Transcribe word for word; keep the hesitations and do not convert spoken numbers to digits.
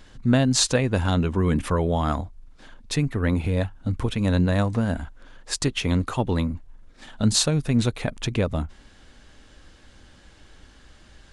Men stay the Hand of Ruin for a while, tinkering here and putting in a nail there, stitching and cobbling, and so things are kept together.